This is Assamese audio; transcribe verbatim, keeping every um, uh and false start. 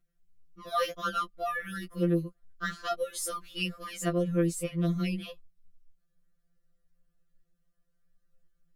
মই অলপ পৰ ৰৈ গলো। আশাবোৰ চব শেষ হৈ যাব ধৰিছে নহয়নে?